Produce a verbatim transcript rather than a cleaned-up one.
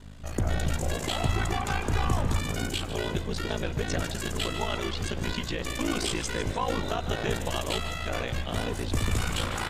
Acolo de cum spuneam, Elveția în aceste grupuri nu a reușit să câștige. Plus este faultată de Barov, care are deci